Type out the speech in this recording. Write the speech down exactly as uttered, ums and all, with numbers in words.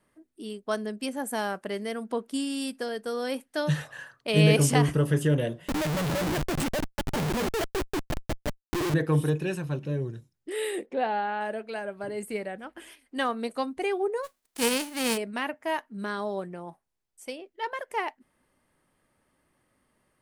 y cuando empiezas a aprender un poquito de todo esto, Y me eh, compré un ya, profesional. Me compré tres a falta de uno. claro, claro, pareciera, ¿no? No, me compré uno que es de marca Maono, ¿sí? La marca